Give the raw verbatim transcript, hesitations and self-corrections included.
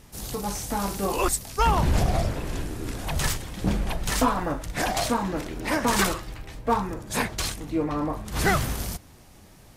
Sto bastardo. Bam! Bam! Bam! Bam! Oddio mamma.